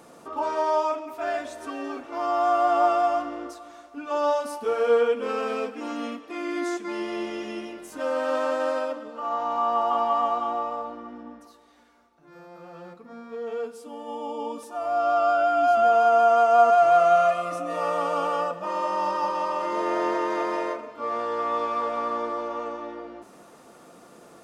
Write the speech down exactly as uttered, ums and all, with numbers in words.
Pornfest zur Hand, lass döne wie die Schweizer Land. Er grüß uns eisne Berge.